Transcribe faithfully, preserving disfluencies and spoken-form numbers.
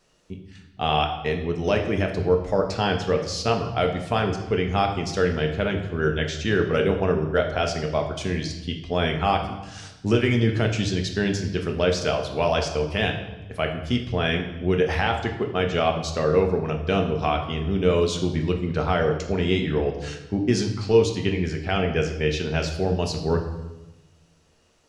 Uh, and would likely have to work part-time throughout the summer. I would be fine with quitting hockey and starting my cutting career next year, but I don't want to regret passing up opportunities to keep playing hockey. Living in new countries and experiencing different lifestyles while I still can. If I can keep playing, would have to quit my job and start over when I'm done with hockey, and who knows who will be looking to hire a twenty-eight-year-old who isn't close to getting his accounting designation and has four months of work